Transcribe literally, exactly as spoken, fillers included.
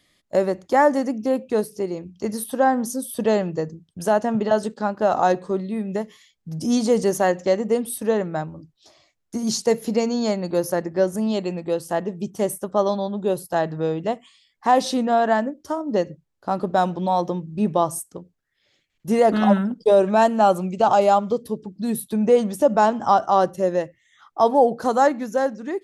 Evet, gel dedik, direkt göstereyim. Dedi sürer misin? Sürerim dedim. Zaten birazcık kanka alkollüyüm de iyice cesaret geldi. Dedim sürerim ben bunu. İşte frenin yerini gösterdi, gazın yerini gösterdi, viteste falan onu gösterdi böyle. Her şeyini öğrendim. Tamam dedim. Kanka ben bunu aldım, bir bastım. Direkt ama Hı. görmen lazım. Bir de ayağımda topuklu, üstümde elbise, ben A- ATV. Ama o kadar güzel duruyor